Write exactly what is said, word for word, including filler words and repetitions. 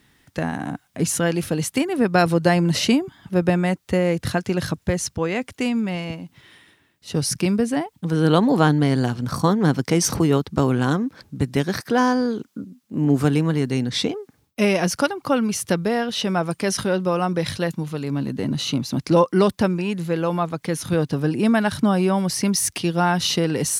את הישראלי-פלסטיני, ובעבודה עם נשים, ובאמת התחלתי לחפש פרויקטים שעוסקים בזה. וזה לא מובן מאליו, נכון? מאבקי זכויות בעולם, בדרך כלל מובלים על ידי נשים? אז קודם כל מסתבר שמאבקי זכויות בעולם בהחלט מובלים על ידי נשים. זאת אומרת, לא, לא תמיד ולא מאבקי זכויות, אבל אם אנחנו היום עושים סקירה של